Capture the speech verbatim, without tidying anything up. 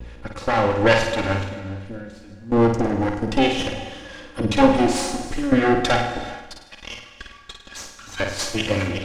a cloud rested on him in appearance of worldly reputation, until his superior tactics enabled him to dispossess the enemy.